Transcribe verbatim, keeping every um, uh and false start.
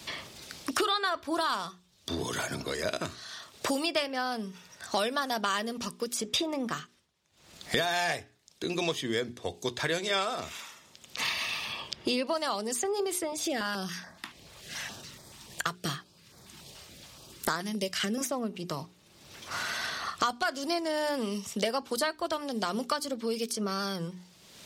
그러나 보라. 뭐라는 거야? 봄이 되면 얼마나 많은 벚꽃이 피는가. 야, 뜬금없이 웬 벚꽃 타령이야. 일본의 어느 스님이 쓴 시야. 아빠, 나는 내 가능성을 믿어. 아빠 눈에는 내가 보잘것없는 나뭇가지로 보이겠지만